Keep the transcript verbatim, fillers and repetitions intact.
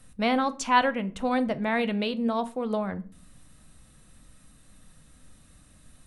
Man all tattered and torn that married a maiden all forlorn.